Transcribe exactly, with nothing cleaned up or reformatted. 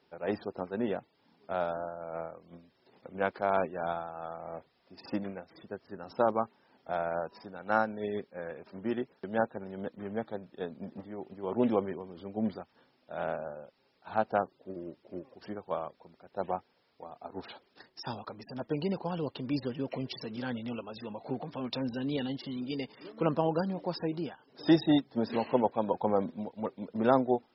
rais wa Tanzania uh, miaka ya tisini na sita, tisini na saba, uh, tisini na nane, elfu mbili. Miaka ni miaka ndio Warundi wamezungumza uh, hata kufika kwa, kwa mkataba wa Arusha. Sawa kabisa. Na pengine kwa wale wakimbizi walioko nchi za jirani eneo la maziwa makuu, kwa mfano Tanzania na nchi nyingine, kuna mpango gani wa kuwasaidia? Sisi tumesema kwamba kwamba kwamba milango